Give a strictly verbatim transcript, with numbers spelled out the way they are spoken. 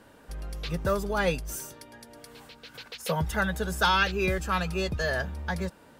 Get those whites. So I'm turning to the side here, trying to get the, I guess,